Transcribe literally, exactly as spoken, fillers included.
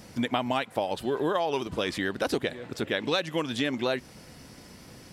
My mic falls. We're, we're all over the place here, but that's okay. Yeah. That's okay. I'm glad you're going to the gym. I'm glad